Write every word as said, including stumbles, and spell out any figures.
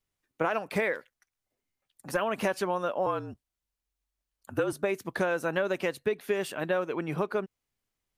but I don't care because I want to catch them on the on those baits because I know they catch big fish. I know that when you hook them,